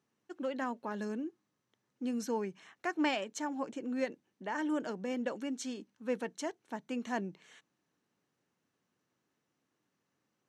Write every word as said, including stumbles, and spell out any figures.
trước nỗi đau quá lớn. Nhưng rồi, các mẹ trong hội thiện nguyện đã luôn ở bên động viên chị về vật chất và tinh thần.